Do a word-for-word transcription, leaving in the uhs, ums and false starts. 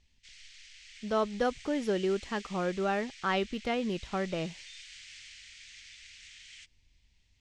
দপদপকৈ জ্বলি উঠা ঘৰদুৱাৰ আই পিতাইৰ নিথৰ দেহ